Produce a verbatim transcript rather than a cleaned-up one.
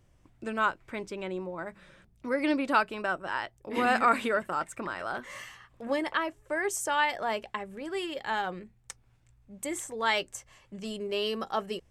they're not printing anymore. We're going to be talking about that. What are your thoughts, Kamila? When I first saw it, like, I really um, disliked the name of the